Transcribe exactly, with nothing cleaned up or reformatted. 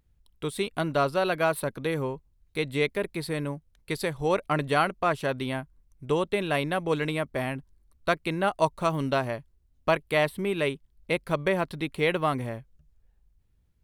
ਤੁਸੀਂ ਅੰਦਾਜ਼ਾ ਲਗਾ ਸਕਦੇ ਹੋ ਕਿ ਜੇਕਰ ਕਿਸੇ ਨੂੰ ਕਿਸੇ ਹੋਰ ਅਣਜਾਣ ਭਾਸ਼ਾ ਦੀਆਂ ਦੋ ਤਿੰਨ ਲਾਈਨਾਂ ਬੋਲਣੀਆਂ ਪੈਣ ਤਾਂ ਕਿੰਨਾ ਔਖਾ ਹੁੰਦਾ ਹੈ, ਪਰ ਕੈਸਮੀ ਲਈ ਇਹ ਖੱਬੇ ਹੱਥ ਦੀ ਖੇਡ ਵਾਂਗ ਹੈ।